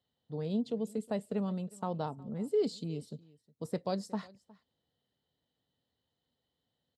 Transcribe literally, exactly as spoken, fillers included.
doente ou você está extremamente saudável. Não existe isso. Você pode estar